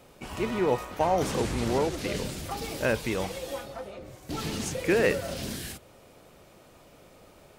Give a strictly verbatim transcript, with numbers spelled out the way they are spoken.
give you a false open world feel. Uh, feel. It's good.